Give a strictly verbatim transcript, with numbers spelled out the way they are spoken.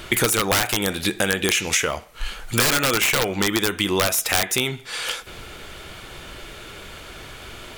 because they're lacking an, an additional show. If they had another show, maybe there'd be less tag team.